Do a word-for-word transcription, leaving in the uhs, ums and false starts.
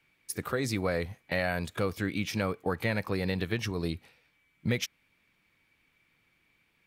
the crazy way and go through each note organically and individually, make sure